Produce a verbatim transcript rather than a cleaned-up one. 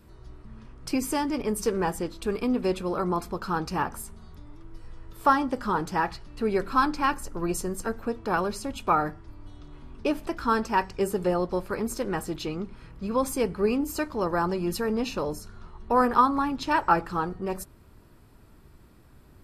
To send an instant message to an individual or multiple contacts, find the contact through your Contacts, Recents, or Quick Dialer search bar. If the contact is available for instant messaging, you will see a green circle around the user initials or an online chat icon next